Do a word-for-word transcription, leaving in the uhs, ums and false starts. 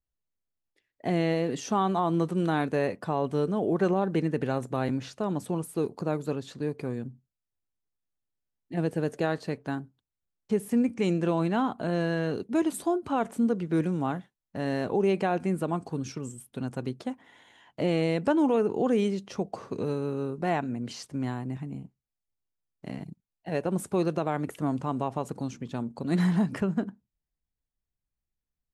Ee, şu an anladım nerede kaldığını. Oralar beni de biraz baymıştı ama sonrası o kadar güzel açılıyor ki oyun. Evet evet, gerçekten. Kesinlikle indir oyna. Ee, böyle son partında bir bölüm var. Ee, oraya geldiğin zaman konuşuruz üstüne tabii ki. Ee, ben or orayı çok e, beğenmemiştim yani hani. e, evet ama spoiler da vermek istemiyorum. Tam daha fazla konuşmayacağım bu konuyla alakalı.